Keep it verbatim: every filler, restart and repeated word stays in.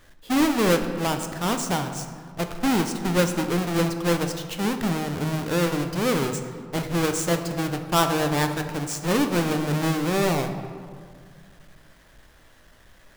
Here lived Las Casas, a priest who was the Indians' greatest champion in the early days, and who is said to be the father of African slavery in the New World.